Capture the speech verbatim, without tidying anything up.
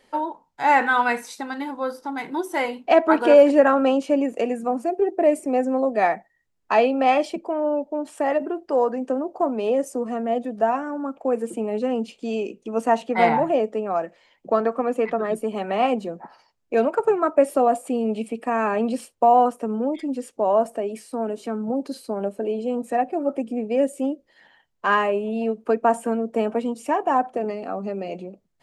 Eu- É, não, é sistema nervoso também. Não sei. É Agora eu porque fiquei. geralmente eles, eles vão sempre para esse mesmo lugar. Aí mexe com, com o cérebro todo. Então, no começo, o remédio dá uma coisa assim, né, gente, que, que você acha que vai É. morrer, tem hora. Quando eu comecei a tomar esse remédio, eu nunca fui uma pessoa assim de ficar indisposta, muito indisposta e sono. Eu tinha muito sono. Eu falei, gente, será que eu vou ter que viver assim? Aí foi passando o tempo, a gente se adapta, né, ao remédio.